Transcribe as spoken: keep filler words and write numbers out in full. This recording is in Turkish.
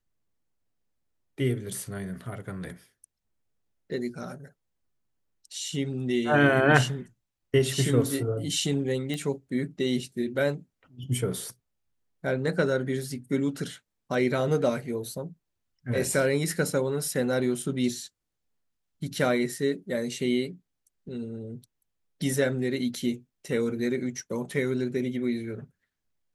Diyebilirsin, aynen arkandayım. Dedik abi. Şimdi Eh, işin geçmiş şimdi olsun. işin rengi çok büyük değişti. Ben Geçmiş olsun. her ne kadar bir Zig ve Luther hayranı dahi olsam, Evet. Esrarengiz Kasabanın senaryosu bir, hikayesi yani şeyi, ım, gizemleri iki, teorileri üç. Ben o teorileri deli gibi izliyorum.